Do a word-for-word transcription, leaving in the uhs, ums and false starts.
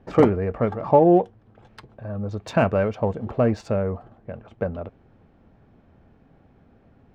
through the appropriate hole, and there's a tab there which holds it in place, so again just bend that